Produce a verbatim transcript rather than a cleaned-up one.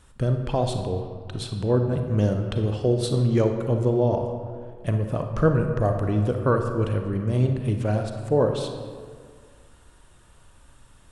been possible to subordinate men to the wholesome yoke of the law, and without permanent property the earth would have remained a vast forest.